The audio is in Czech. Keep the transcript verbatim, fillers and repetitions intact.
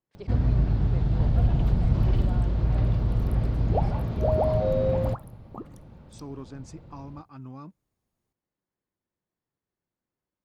Sourozenci Alma a Noam